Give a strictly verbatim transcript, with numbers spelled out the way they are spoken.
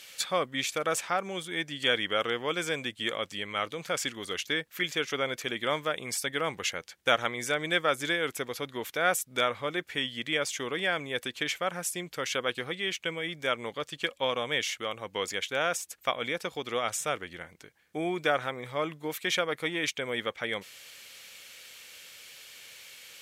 تا بیشتر از هر موضوع دیگری بر روال زندگی عادی مردم تاثیر گذاشته فیلتر شدن تلگرام و اینستاگرام باشد. در همین زمینه وزیر ارتباطات گفته است در حال پیگیری از شورای امنیت کشور هستیم تا شبکه‌های اجتماعی در نقاطی که آرامش به آنها بازگشته است فعالیت خود را از سر بگیرند. او در همین حال گفت که شبکه‌های اجتماعی و پیام